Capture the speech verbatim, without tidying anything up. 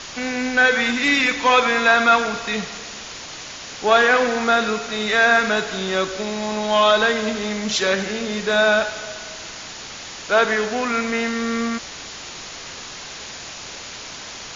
به قبل موته ويوم القيامة يكون عليهم شهيدا فبظلم